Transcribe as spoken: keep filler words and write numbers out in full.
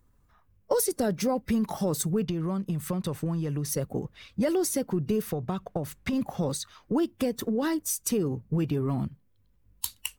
Osita draw pink horse wey dey run in front of one yellow circle. Yellow circle dey for back of pink horse wey get white tail wey dey run.